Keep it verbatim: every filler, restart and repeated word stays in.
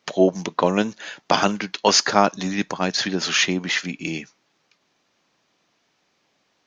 Proben begonnen, behandelt Oskar Lilli bereits wieder so schäbig wie eh.